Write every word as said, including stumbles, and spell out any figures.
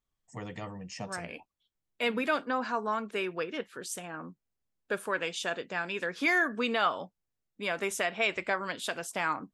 where the government shuts right. it down. And we don't know how long they waited for Sam before they shut it down either. Here we know, you know, they said, hey, the government shut us down.